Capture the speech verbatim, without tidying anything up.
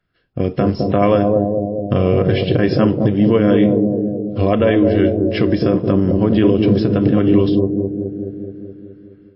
Tam stále ešte aj samotní vývojári hľadajú, že čo by sa tam hodilo, čo by sa tam nehodilo.